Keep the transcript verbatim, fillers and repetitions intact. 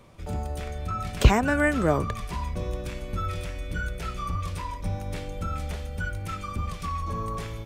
Cameron Road.